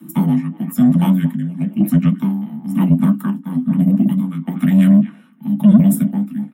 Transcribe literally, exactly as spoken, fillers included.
stalo, že pacient hľadí knihu, mal pocit, že tá zdravotná karta, ktorá bola nepatrí jemu, komu vlastne patrí.